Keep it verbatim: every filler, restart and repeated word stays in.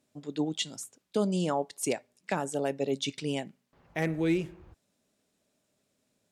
budućnost. To nije opcija, kazala je Beređiklijan. And we